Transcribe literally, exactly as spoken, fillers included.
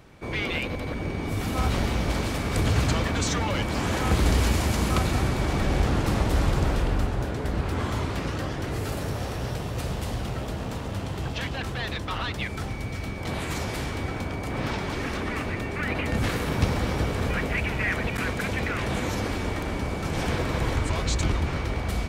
Meeting. Target destroyed. Check that bandit behind you. I'm taking damage, but I'm good to go. Fox two.